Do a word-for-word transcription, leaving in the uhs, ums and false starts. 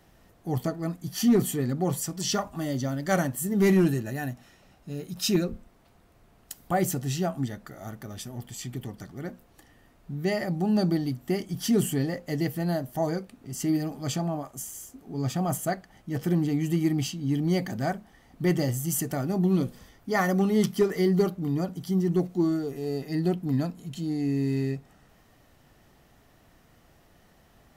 ortakların iki yıl süreyle borsa satış yapmayacağını garantisini veriyor dediler. Yani e, iki yıl pay satışı yapmayacak arkadaşlar orta şirket ortakları. Ve bununla birlikte iki yıl süreyle hedeflenen F A O seviyelerine ulaşamaz, ulaşamazsak yatırımcıya yüzde yirmiye kadar bedelsiz hisse taahhüdünde bulunur. Yani bunu ilk yıl elli dört milyon, ikinci elli dört milyon, iki,